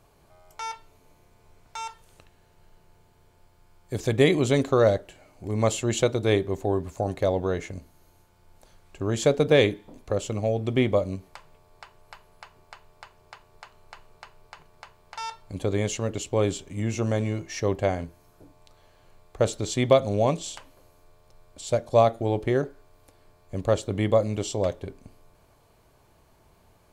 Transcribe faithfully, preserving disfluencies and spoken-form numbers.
If the date was incorrect, we must reset the date before we perform calibration. To reset the date, press and hold the B button until the instrument displays User Menu Show Time. Press the C button once, Set Clock will appear, and press the B button to select it.